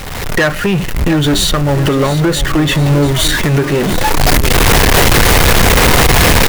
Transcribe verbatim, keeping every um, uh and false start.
Taffy uses some of the longest reaching moves in the game.